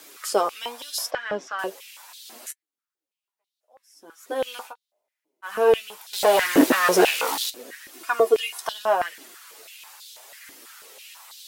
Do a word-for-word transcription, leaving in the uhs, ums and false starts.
Så, men just det här så här, snälla, hör mitt barn, kan man få dryfta det här?